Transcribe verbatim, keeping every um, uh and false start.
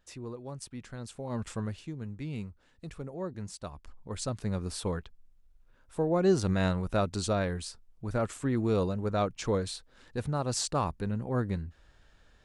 he will at once be transformed from a human being into an organ stop or something of the sort. For what is a man without desires, without free will and without choice, if not a stop in an organ?